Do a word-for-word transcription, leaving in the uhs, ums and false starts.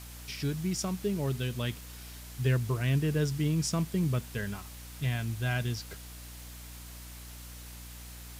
should be something, or they're like they're branded as being something, but they're not. And that is